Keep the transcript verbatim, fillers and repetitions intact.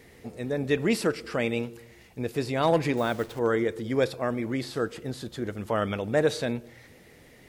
and then did research training in the physiology laboratory at the U S Army Research Institute of Environmental Medicine.